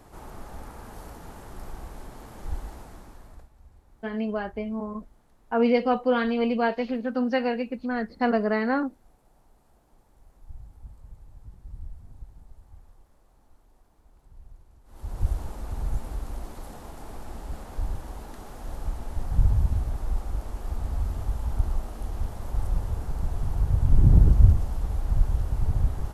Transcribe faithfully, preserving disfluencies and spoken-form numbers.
पुरानी बातें हो। अभी देखो, अब पुरानी वाली बातें फिर से तुमसे करके कितना अच्छा लग रहा है ना।